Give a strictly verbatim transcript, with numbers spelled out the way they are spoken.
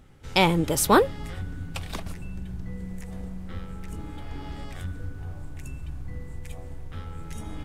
And this one.